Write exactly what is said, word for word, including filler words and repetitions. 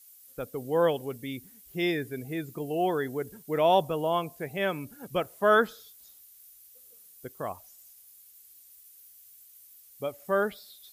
that the world would be His and His glory would, would all belong to Him. But first, the cross. But first,